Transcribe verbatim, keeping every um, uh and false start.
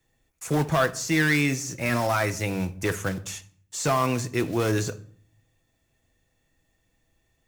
four-part series analyzing different songs. It was